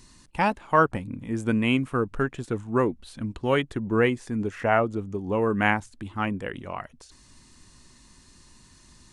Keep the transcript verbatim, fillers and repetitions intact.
Cat harping is the name for a purchase of ropes employed to brace in the shrouds of the lower masts behind their yards.